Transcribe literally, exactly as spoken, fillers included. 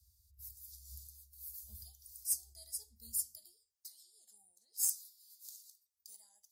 Okay, so there is a basically three rules. There are